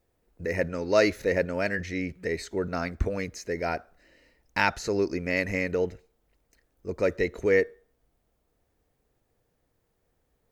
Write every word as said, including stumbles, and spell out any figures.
They had no life. They had no energy. They scored nine points. They got absolutely manhandled. Looked like they quit.